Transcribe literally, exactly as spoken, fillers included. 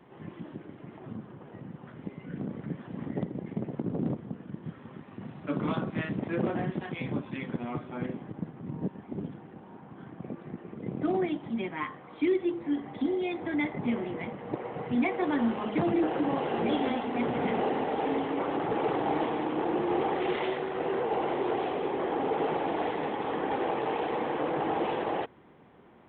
ろくばん線通過電車にご注意ください。当駅では終日禁煙となっております。皆様のご協力をお願いいたします。